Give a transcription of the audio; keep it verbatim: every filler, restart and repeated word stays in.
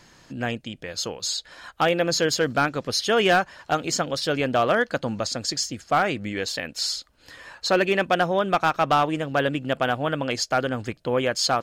ninety pesos. Ayon naman sa Reserve Bank of Australia, ang isang Australian dollar katumbas ng sixty-five U S cents. Sa lagay ng panahon, makakabawi ng malamig na panahon ng mga estado ng Victoria at South